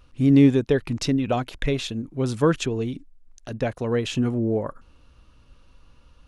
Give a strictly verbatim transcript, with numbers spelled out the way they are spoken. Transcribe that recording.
He knew that their continued occupation was virtually a declaration of war.